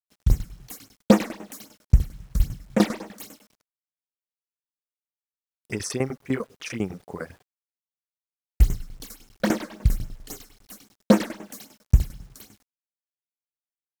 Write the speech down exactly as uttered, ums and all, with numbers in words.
Esempio cinque.